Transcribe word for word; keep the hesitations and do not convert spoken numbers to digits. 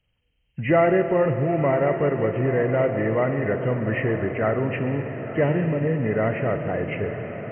જ્યારે પણ હું મારા પર વધી રહેલા દેવાની રકમ વિશે વિચારું છું ત્યારે મને નિરાશા થાય છે.